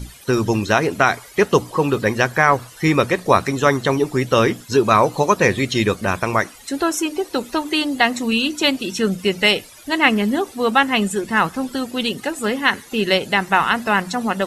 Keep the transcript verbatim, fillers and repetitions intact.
từ vùng giá hiện tại tiếp tục không được đánh giá cao khi mà kết quả kinh doanh trong những quý tới dự báo khó có thể duy trì được đà tăng mạnh. Chúng tôi xin tiếp tục thông tin đáng chú ý trên thị trường tiền tệ. Ngân hàng Nhà nước vừa ban hành dự thảo thông tư quy định các giới hạn tỷ lệ đảm bảo an toàn trong hoạt động